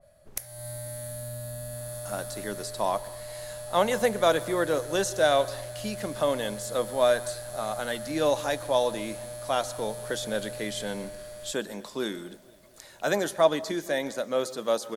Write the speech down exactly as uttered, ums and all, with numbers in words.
uh, to hear this talk. I want you to think about if you were to list out key components of what uh, an ideal high-quality classical Christian education should include. I think there's probably two things that most of us would